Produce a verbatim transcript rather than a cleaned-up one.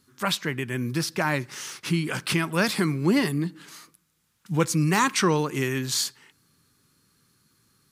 frustrated, and this guy, he I can't let him win. What's natural is